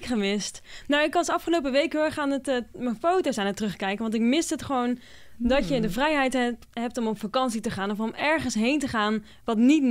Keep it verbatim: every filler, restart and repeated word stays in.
gemist. Nou, ik was afgelopen week heel erg aan het uh, mijn foto's aan het terugkijken. Want ik miste het gewoon dat je de vrijheid hebt, hebt om op vakantie te gaan. Of om ergens heen te gaan wat niet